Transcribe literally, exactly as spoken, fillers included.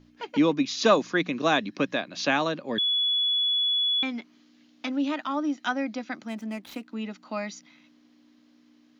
You will be so freaking glad you put that in a salad or... And, and we had all these other different plants in there. Chickweed, of course.